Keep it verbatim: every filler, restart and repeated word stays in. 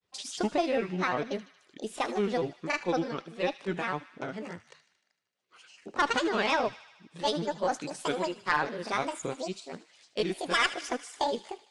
superior Mario e se alojou na coluna vertebral do Renato. O Papai Noel, vendo o rosto sangentado já dessa vítima, ele se dava satisfeita